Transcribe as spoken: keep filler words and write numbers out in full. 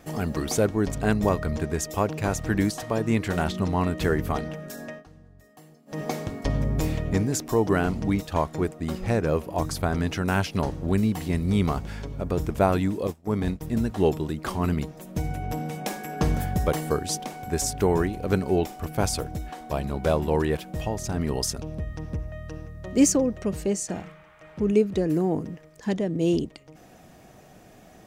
I'm Bruce Edwards, and welcome to this podcast produced by the International Monetary Fund. In this program, we talk with the head of Oxfam International, Winnie Byanyima, about the value of women in the global economy. But first, this story of an old professor by Nobel laureate Paul Samuelson. This old professor, who lived alone, had a maid.